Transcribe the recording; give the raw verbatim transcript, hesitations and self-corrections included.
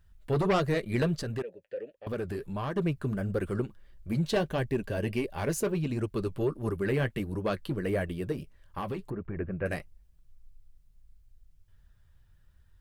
பொதுவாக இளம் சந்திரகுப்தரும் அவரது மாடுமேய்க்கும் நண்பர்களும் விஞ்சா காட்டிற்கு அருகே அரசவையில் இருப்பது போல் ஒரு விளையாட்டை உருவாக்கி விளையாடியதை அவை குறிப்பிடுகின்றன.